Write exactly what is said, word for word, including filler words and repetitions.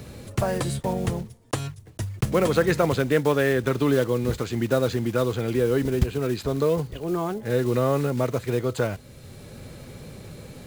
Bueno, pues aquí estamos en tiempo de tertulia con nuestras invitadas e invitados en el día de hoy. Miren, yo soy Aristondo. Egunon. Egunon, Marta Azquirecocha.